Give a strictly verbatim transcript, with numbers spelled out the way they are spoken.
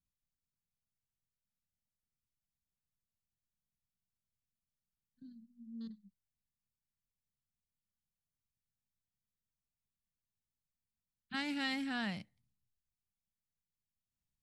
うんうん。はいはいはい。